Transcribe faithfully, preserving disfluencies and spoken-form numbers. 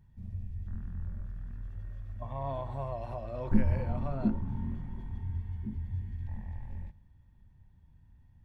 哦，好好 ，OK， 然后呢？